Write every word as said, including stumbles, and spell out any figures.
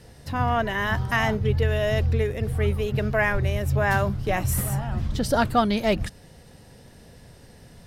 Tana, and we do a gluten-free vegan brownie as well. Yes. Wow. Just I can't eat eggs.